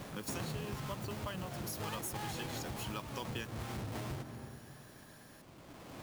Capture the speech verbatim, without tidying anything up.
W sensie jest bardzo fajna atmosfera sobie siedzieć tak przy laptopie.